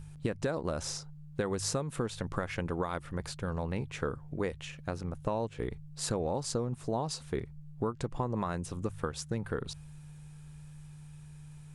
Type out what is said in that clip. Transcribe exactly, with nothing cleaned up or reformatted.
Yet doubtless, there was some first impression derived from external nature, which, as in mythology, so also in philosophy, worked upon the minds of the first thinkers.